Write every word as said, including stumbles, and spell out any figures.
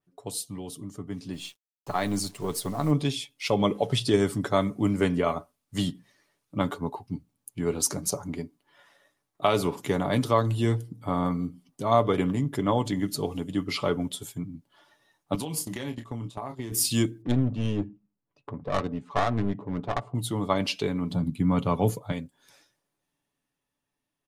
kostenlos, unverbindlich deine Situation an und ich schau mal, ob ich dir helfen kann und wenn ja, wie. Und dann können wir gucken, wie wir das Ganze angehen. Also gerne eintragen hier, ähm, da bei dem Link, genau, den gibt es auch in der Videobeschreibung zu finden. Ansonsten gerne die Kommentare jetzt hier in die, die Kommentare, die Fragen in die Kommentarfunktion reinstellen und dann gehen wir darauf ein.